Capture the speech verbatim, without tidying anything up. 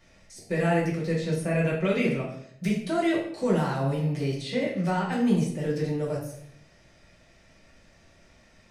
Sperare di poterci alzare ad applaudirlo. Vittorio Colao, invece, va al Ministero dell'Innovazione.